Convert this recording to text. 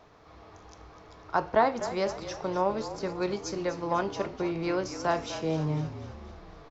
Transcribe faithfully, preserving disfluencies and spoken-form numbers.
отправить весточку новости вылетели в лончер появилось сообщение